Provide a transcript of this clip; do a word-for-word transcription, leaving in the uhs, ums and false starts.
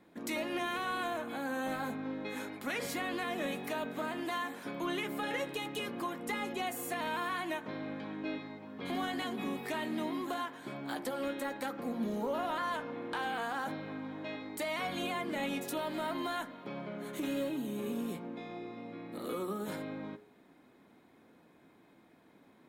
tena. Pressure nayo ikapanda, ulifariki kikutaja sana. Mwanangu Kanumba hata unataka kumuoa, ah. Teli anaitwa mama, yeah, yeah. Oh.